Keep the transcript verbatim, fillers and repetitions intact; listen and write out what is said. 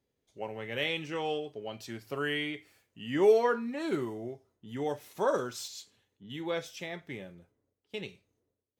One Winged Angel, the one two three, your new, your first U S champion, Kenny.